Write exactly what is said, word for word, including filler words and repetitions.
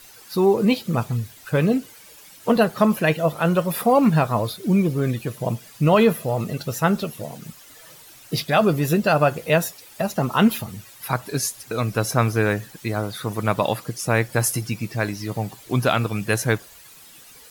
so nicht machen können. Und dann kommen vielleicht auch andere Formen heraus, ungewöhnliche Formen, neue Formen, interessante Formen. Ich glaube, wir sind da aber erst, erst am Anfang. Fakt ist, und das haben Sie ja schon wunderbar aufgezeigt, dass die Digitalisierung unter anderem deshalb